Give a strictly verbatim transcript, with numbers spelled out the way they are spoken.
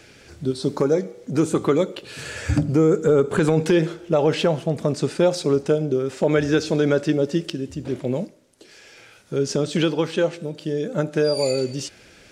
de ce colloque, de, ce colloque, de euh, présenter la recherche en train de se faire sur le thème de formalisation des mathématiques et des types dépendants. Euh, c'est un sujet de recherche donc, qui est interdisciplinaire.